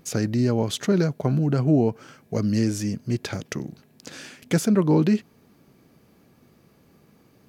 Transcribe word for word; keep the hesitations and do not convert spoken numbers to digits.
saidia wa Australia kwa muda huo wa miezi mitatu. Cassandra Goldie,